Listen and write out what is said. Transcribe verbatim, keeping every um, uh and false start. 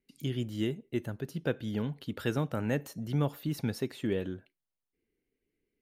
Iridier est un petit papillon qui présente un net dimorphisme sexuel.